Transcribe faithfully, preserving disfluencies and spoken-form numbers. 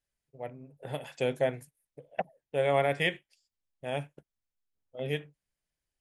วันเจอกันเจอกันวันอาทิตย์นะวันอาทิตย์